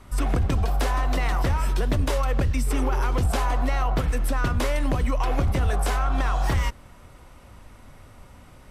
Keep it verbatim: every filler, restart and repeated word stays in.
Super duper fly now. London boy, but D C where I reside now. Put the time in while you always yelling time out.